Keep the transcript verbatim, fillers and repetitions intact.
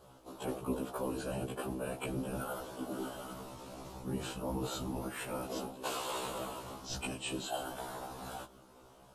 Technical difficulties, I had to come back and uh, refilm some more shots of sketches.